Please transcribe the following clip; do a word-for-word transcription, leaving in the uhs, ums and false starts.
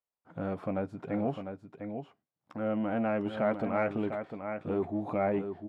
uh, vanuit het Engels. Uh, vanuit het Engels. Um, en hij beschrijft dan eigenlijk, dan eigenlijk uh, hoe gij uh,